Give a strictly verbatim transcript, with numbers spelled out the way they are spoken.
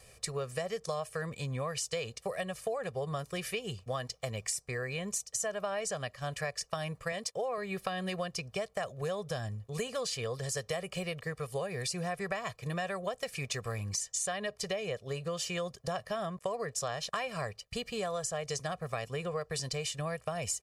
to a vetted law firm in your state for an affordable monthly fee. Want an experienced set of eyes on a contract's fine print, or you finally want to get that will done? Legal Shield has a dedicated group of lawyers who have your back, no matter what the future brings. Sign up today at LegalShield.com forward slash iHeart. P P L S I does not provide legal representation or advice.